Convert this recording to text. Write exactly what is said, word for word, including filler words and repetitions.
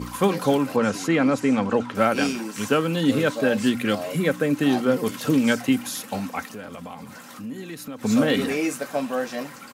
Full koll på den senaste inom rockvärlden. Utöver nyheter dyker upp heta intervjuer och tunga tips om aktuella band. Ni lyssnar på mig.